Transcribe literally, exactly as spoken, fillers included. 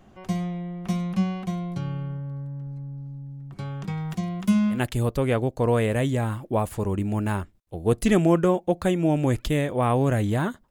na kihoto gya gukorwo eraia wa bururi muna. Gutire mundu ukaimwo mweke wa uraia